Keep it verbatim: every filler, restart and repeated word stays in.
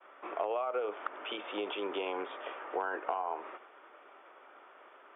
A lot of P C Engine games weren't um,